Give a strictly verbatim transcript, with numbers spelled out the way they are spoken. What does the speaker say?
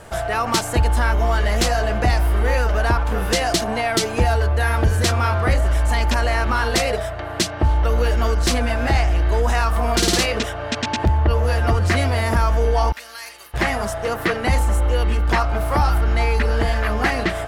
That was my second time going to hell and back for real, but I prevailed. Canary yellow diamonds in my bracelet, same color as my lady. With no Jimmy Mac, go half on the baby. With no Jimmy and have a walking like a penguin. Still finessing, still be popping fraud for nigga and wing.